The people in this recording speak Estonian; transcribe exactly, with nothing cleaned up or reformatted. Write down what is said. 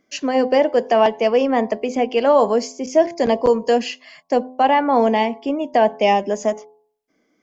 Dušš mõjub ergutavalt ja võimendab isegi loovust, siis õhtune kuum dušš toob parema une, kinnitavad teadlased.